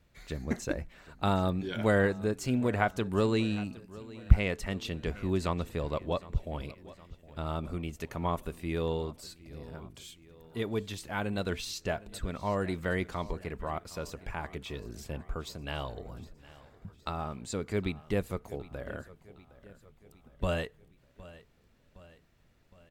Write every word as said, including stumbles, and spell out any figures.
Jim would say, um, yeah. where the team would have to really pay attention to who is on the field at what point, um, who needs to come off the field. And it would just add another step to an already very complicated process of packages and personnel. And um, so it could be difficult there. But